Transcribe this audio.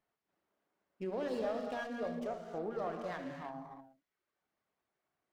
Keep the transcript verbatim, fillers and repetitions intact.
如果你有一間用咗好耐嘅銀行